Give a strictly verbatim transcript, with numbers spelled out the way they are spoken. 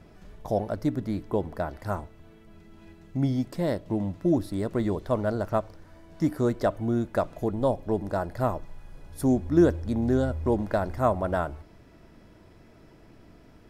ของอธิบดีกรมการข้าวมีแค่กลุ่มผู้เสียประโยชน์เท่านั้นแหละครับที่เคยจับมือกับคนนอกกรมการข้าวสูบเลือดกินเนื้อกรมการข้าวมานาน